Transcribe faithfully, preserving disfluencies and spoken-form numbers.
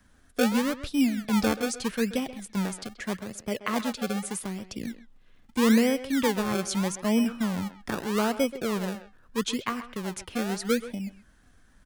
The European endeavors to forget his domestic troubles by agitating society. The American derives from his own home that love of order which he afterwards carries with him.